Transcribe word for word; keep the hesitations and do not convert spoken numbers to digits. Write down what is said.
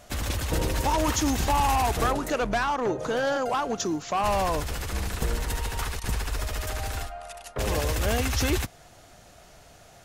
Why would you fall, bro? We could have battled, cuz. Why would you fall? Come on, man, you cheat.